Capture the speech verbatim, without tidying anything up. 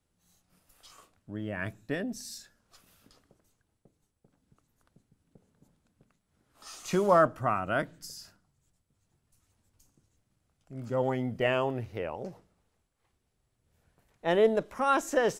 reactants to our products going downhill. And in the process,